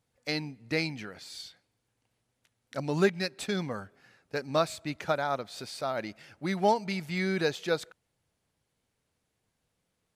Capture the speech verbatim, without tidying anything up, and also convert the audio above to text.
and dangerous. A malignant tumor that must be cut out of society. We won't be viewed as just